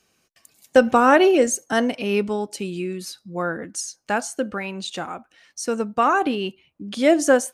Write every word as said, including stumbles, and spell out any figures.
The body is unable to use words. That's the brain's job. So the body gives us